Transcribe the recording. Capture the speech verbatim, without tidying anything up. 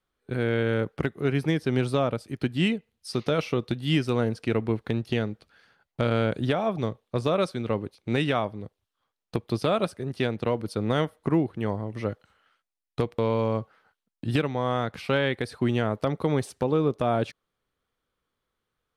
е, при, різниця між зараз і тоді, це те, що тоді Зеленський робив контент е, явно, а зараз він робить неявно. Тобто зараз контент робиться навкруг нього вже. Тобто Єрмак, ще якась хуйня, там комусь спалили тачку.